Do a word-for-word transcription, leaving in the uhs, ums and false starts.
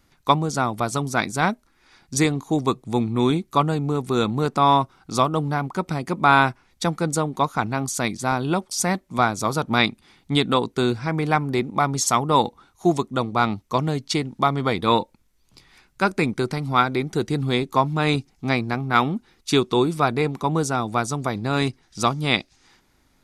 có mưa rào và dông rải rác. Riêng khu vực vùng núi có nơi mưa vừa mưa to, gió đông nam cấp hai, cấp ba. Trong cơn dông có khả năng xảy ra lốc sét và gió giật mạnh. Nhiệt độ từ hai mươi lăm đến ba mươi sáu độ, khu vực đồng bằng có nơi trên ba mươi bảy độ. Các tỉnh từ Thanh Hóa đến Thừa Thiên Huế có mây, ngày nắng nóng, chiều tối và đêm có mưa rào và dông vài nơi, gió nhẹ.